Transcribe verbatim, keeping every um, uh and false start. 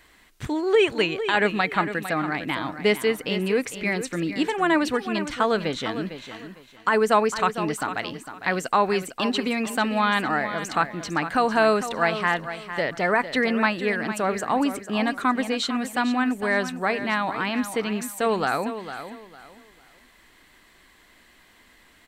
completely out of my comfort zone right now. This is a new experience for me. Even when I was working in television, I was always talking to somebody. I was always interviewing someone, or I was talking to my co-host, or I had the director in my ear, and so I was always in a conversation with someone, whereas right now I am sitting solo.